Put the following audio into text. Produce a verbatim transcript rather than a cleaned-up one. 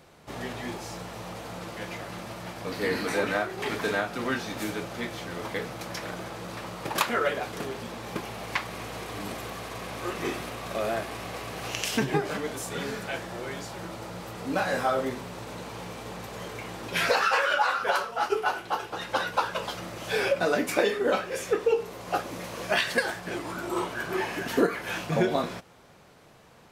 We're gonna do this. We're gonna try. Okay, but then, af but then afterwards you do the picture, okay? Right afterwards. Oh, that. You're with the same type of voice? Or? Not how we. I like how your eyes roll. I want.